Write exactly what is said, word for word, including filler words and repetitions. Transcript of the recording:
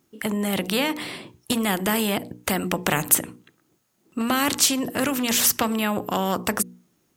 energię i nadaje tempo pracy. Marcin również wspomniał o tak